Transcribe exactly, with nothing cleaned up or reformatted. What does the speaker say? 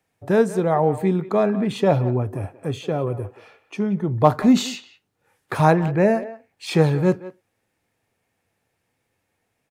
tezra'u fil kalbi şehvete, eşşehvete. Çünkü bakış kalbe şehvet